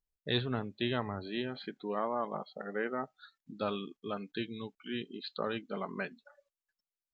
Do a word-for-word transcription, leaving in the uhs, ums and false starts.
És una antiga masia situada a la Sagrera de l'antic nucli històric de l'Ametlla.